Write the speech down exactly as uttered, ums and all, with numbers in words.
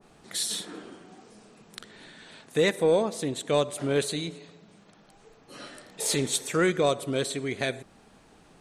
Therefore, since God's mercy, since through God's mercy we have